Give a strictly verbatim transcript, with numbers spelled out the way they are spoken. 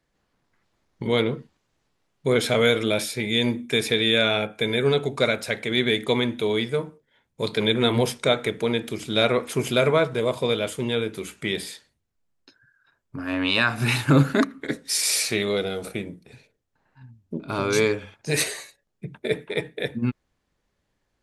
Bueno, pues a ver, la siguiente sería tener una cucaracha que vive y come en tu oído o tener una mosca que pone tus lar- sus larvas debajo de las uñas de tus pies. Madre mía, pero... Sí, bueno, en fin. A ver.